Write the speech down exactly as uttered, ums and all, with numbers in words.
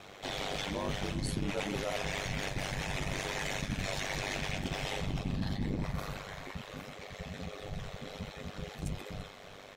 बहुत ही सुंदर नज़ारा है।